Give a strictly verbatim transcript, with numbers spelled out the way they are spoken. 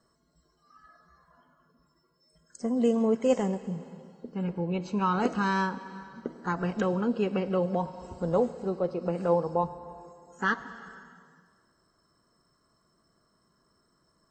Chẳng liên môi tiết à nè. Cái này phổ biến ngon lấy tha cả bẻ đầu nó kia bẻ đầu bò mình đúng rồi có chịu bẻ đầu nó bò sát